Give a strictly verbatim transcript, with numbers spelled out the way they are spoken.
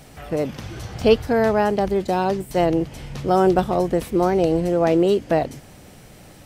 Could take her around other dogs, and lo and behold, this morning, who do I meet but